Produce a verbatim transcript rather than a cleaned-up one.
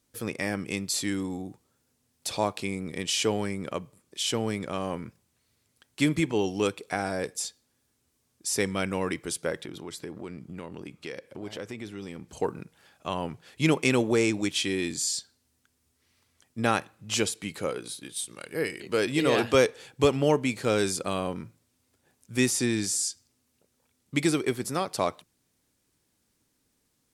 definitely am into talking and showing a showing um giving people a look at, say, minority perspectives, which they wouldn't normally get, which right. I think is really important. Um, you know, in a way which is not just because it's my hey, but you know, yeah. but but more because um, this is because if it's not talked,